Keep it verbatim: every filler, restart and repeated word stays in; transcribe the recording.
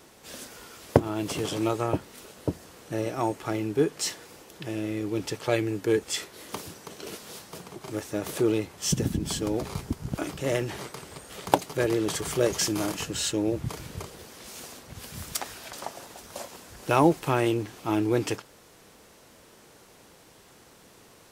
And here's another uh, alpine boot, uh, winter climbing boot with a fully stiffened sole. Again, very little flex in the actual sole. The alpine and winter